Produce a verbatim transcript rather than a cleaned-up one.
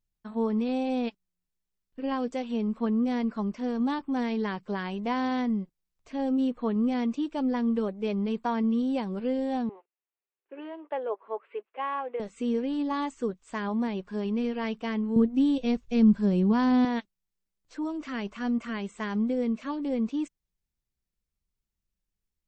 โฮเน่เราจะเห็นผลงานของเธอมากมายหลากหลายด้านเธอมีผลงานที่กำลังโดดเด่นในตอนนี้อย่างเรื่องเรื่องตลกหกสิบเก้า The Series ล่าสุดสาวใหม่เผยในรายการ Woody เอฟ เอ็ม เผยว่าช่วงถ่ายทำถ่ายสามเดือนเข้าเดือนที่